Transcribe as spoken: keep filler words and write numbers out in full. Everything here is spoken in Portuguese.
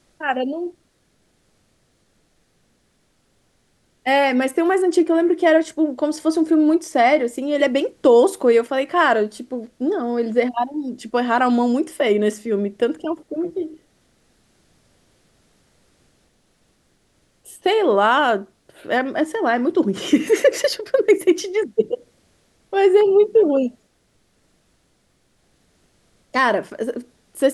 Cara, não. É, mas tem um mais antigo que eu lembro que era, tipo, como se fosse um filme muito sério, assim, e ele é bem tosco. E eu falei, cara, tipo, não, eles erraram, tipo, erraram a mão muito feio nesse filme. Tanto que é um filme que, sei lá, é, é, sei lá, é muito ruim. Tipo, eu nem sei te dizer. Mas é muito ruim. Cara, você